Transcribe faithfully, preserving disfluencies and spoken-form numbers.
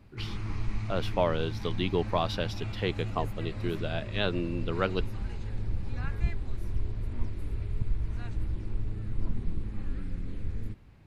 as far as the legal process to take a company through that and the regulatory.